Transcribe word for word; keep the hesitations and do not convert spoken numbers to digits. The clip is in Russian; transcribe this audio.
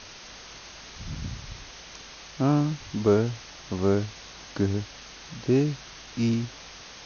А, Б, В, Г, Д, И.